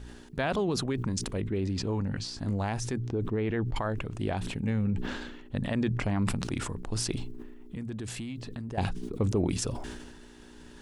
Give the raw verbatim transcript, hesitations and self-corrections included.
Battle was witnessed by Gracie's owners and lasted the greater part of the afternoon and ended triumphantly for Pussy in the defeat and death of the weasel.